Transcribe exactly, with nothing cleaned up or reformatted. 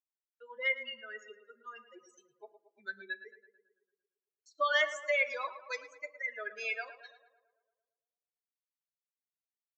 octubre de mil novecientos noventa y cinco, imagínate. Soda Stereo fue disque telonero